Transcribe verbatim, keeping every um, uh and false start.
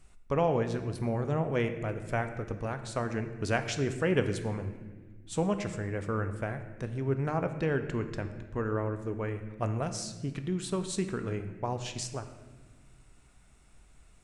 But always it was more than outweighed by the fact that the black sergeant was actually afraid of his woman, so much afraid of her, in fact, that he would not have dared to attempt to put her out of the way unless he could do so secretly while she slept.